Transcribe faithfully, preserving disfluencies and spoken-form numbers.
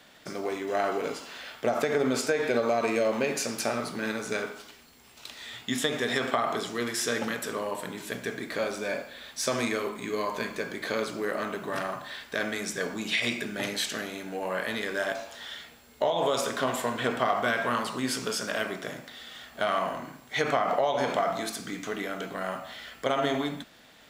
and the way you ride with us. But I think of the mistake that a lot of y'all make sometimes, man, is that you think that hip-hop is really segmented off, and you think that because that, some of you, you all think that because we're underground, that means that we hate the mainstream or any of that. All of us that come from hip-hop backgrounds, we used to listen to everything. Um, hip-hop, all hip-hop used to be pretty underground. But I mean, we